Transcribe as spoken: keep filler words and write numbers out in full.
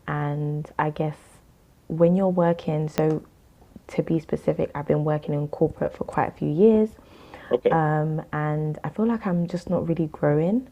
And I guess when you're working, so to be specific, I've been working in corporate for quite a few years. Okay. Um, and I feel like I'm just not really growing.